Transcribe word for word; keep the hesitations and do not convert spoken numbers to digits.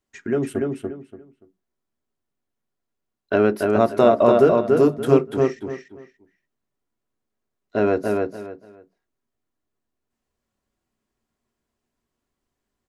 Biliyor musun? Biliyor musun? Biliyor musun? Evet, evet. Hatta hatta adı adı Törk'müş. Evet, evet. Evet.